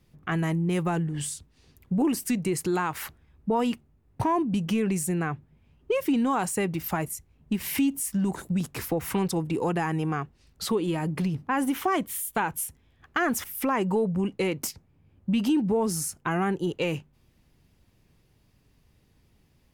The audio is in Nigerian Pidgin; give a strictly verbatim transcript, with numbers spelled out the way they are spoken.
and I never lose. Bull still dey laugh, but he come begin reason am. If he no accept the fight, he fit look weak for front of the other animal, so he agree. As the fight starts, ants fly go bull head, begin buzz around in air.